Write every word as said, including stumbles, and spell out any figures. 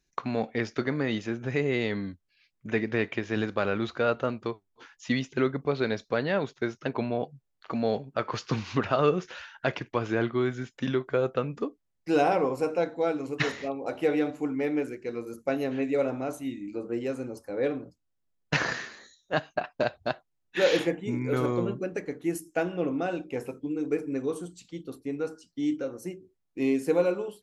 Como esto que me dices de, de, de que se les va la luz cada tanto, si viste lo que pasó en España, ustedes están como, como acostumbrados a que pase algo de ese estilo cada tanto. Claro, o sea, tal cual, nosotros estábamos, aquí habían full memes de que los de España media hora más y los veías en las cavernas. Claro, es que aquí, o sea, toma en No. cuenta que aquí es tan normal que hasta tú ne- ves negocios chiquitos, tiendas chiquitas, así, eh, se va la luz